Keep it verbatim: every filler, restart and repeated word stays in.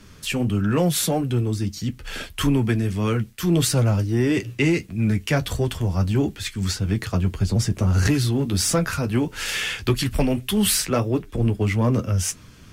de l'ensemble de nos équipes, tous nos bénévoles, tous nos salariés et les quatre autres radios, parce que vous savez que Radio Présence est un réseau de cinq radios. Donc ils prendront tous la route pour nous rejoindre